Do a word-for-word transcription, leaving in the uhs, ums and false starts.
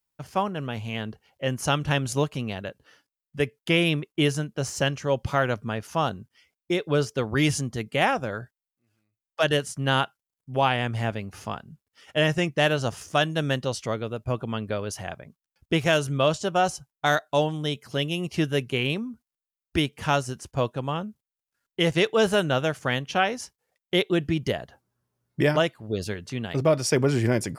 a phone in my hand and sometimes looking at it. The game isn't the central part of my fun. It was the reason to gather, but it's not why I'm having fun. And I think that is a fundamental struggle that Pokemon Go is having, because most of us are only clinging to the game because it's Pokemon. If it was another franchise, it would be dead. Yeah. Like Wizards Unite. I was about to say Wizards Unite's a